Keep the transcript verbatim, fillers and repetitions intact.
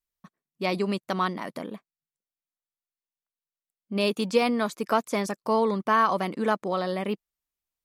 jäi jumittamaan näytölle. Neiti Jen nosti katseensa koulun pääoven yläpuolelle rip...